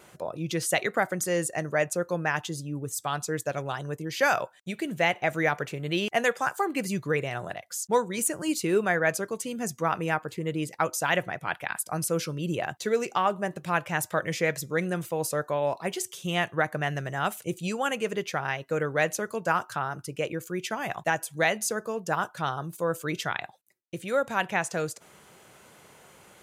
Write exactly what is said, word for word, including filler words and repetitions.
You just set your preferences and Red Circle matches you with sponsors that align with your show. You can vet every opportunity and their platform gives you great analytics. More recently too, my Red Circle team has brought me opportunities outside of my podcast on social media to really augment the podcast partnerships, bring them full circle. I just can't recommend them enough. If you want to give it a try, go to red circle dot com to get your free trial. That's red circle dot com for a free trial. If you're a podcast host,